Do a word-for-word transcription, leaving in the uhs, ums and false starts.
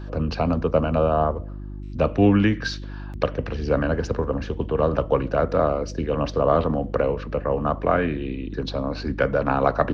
pensant en tota mena de, de públics, perquè precisament aquesta programació cultural de qualitat estigui al nostre abast amb un preu superraonable i sense necessitat d'anar a la capital